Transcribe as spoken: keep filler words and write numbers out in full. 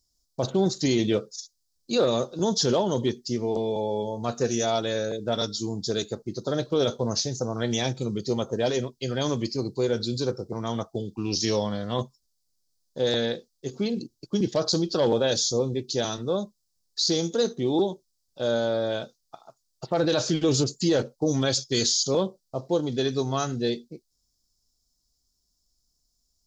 Fatto un figlio. Io non ce l'ho un obiettivo materiale da raggiungere, capito? Tranne quello della conoscenza, ma non è neanche un obiettivo materiale e no- e non è un obiettivo che puoi raggiungere perché non ha una conclusione, no? Eh, e quindi, e quindi faccio, mi trovo adesso, invecchiando, sempre più eh, a a fare della filosofia con me stesso, a pormi delle domande